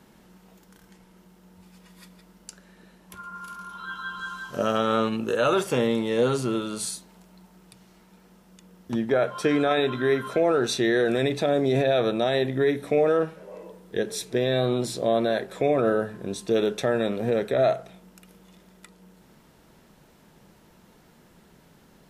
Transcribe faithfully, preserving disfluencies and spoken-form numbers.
Um, the other thing is, is you've got two ninety degree corners here, and anytime you have a ninety degree corner, it spins on that corner instead of turning the hook up.